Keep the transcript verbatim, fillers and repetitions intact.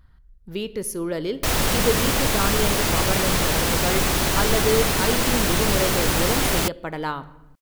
வீட்டு சூழலில் இது வீட்டு தானியங்கி பவர்லைன் தொடர்புகள் அல்லது ஐ பி நெறிமுறைகள் மூலம் செய்யப்படலாம்.